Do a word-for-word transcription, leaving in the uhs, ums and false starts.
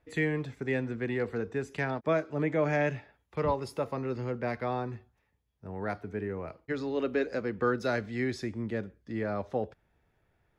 Stay tuned for the end of the video for the discount. But let me go ahead, put all this stuff under the hood back on, and we'll wrap the video up. Here's a little bit of a bird's eye view so you can get the uh, full